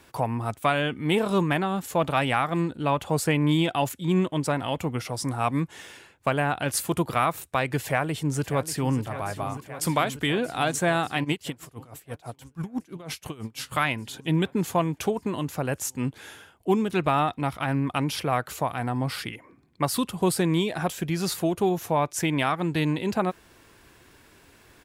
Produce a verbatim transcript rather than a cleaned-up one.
bekommen hat, weil mehrere Männer vor drei Jahren laut Hosseini auf ihn und sein Auto geschossen haben, weil er als Fotograf bei gefährlichen Situationen dabei war. Zum Beispiel, als er ein Mädchen fotografiert hat, blutüberströmt, schreiend, inmitten von Toten und Verletzten, unmittelbar nach einem Anschlag vor einer Moschee. Massoud Hosseini hat für dieses Foto vor zehn Jahren den Internet